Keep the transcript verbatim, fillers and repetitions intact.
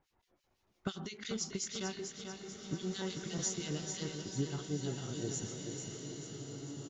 Par décret spécial, minage placé à la tête de l'armée de la Renaissance.